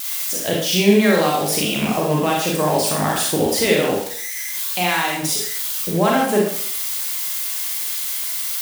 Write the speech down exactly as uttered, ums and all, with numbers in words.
a junior level team of a bunch of girls from our school too. And one of the